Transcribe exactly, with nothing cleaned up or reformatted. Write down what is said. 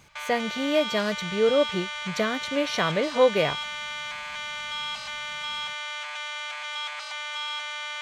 संघीय जाँच ब्यूरो भी जाँच में शामिल हो गया।